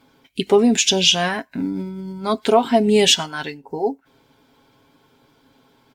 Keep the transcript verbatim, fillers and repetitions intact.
i powiem szczerze, no trochę miesza na rynku.